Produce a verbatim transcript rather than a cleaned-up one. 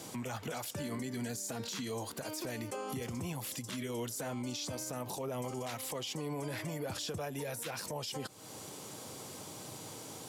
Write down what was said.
رفت رفتی و میدونستم چی اختت، ولی یه رو میافتی گیر ارزم. میشناسم خودم رو حرفاش میمونه میبخشه، ولی از زخماش میخ